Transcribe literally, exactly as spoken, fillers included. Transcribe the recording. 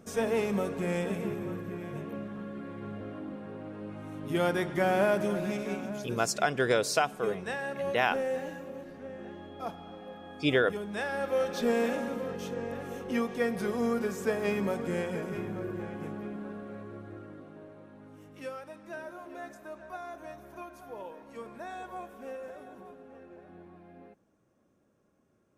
Same again. You're the God who heals. He must undergo suffering and death. Peter. You never change. You can do the same again. You're the God who makes the barren fruitful. You never fail.